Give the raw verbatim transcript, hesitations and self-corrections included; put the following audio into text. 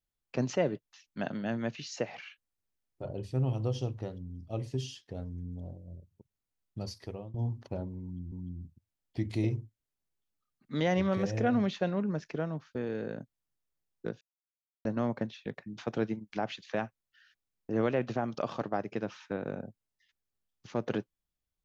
كان ثابت، ما, ما, ما فيش سحر. في ألفين وحداشر كان ألفش، كان ماسكيرانو، كان بيكي. يعني ما ماسكيرانو، وكان مش هنقول ماسكيرانو في في- لان هو ما كانش، كان الفتره دي ما بيلعبش دفاع. هو لعب دفاع متاخر بعد كده في في فتره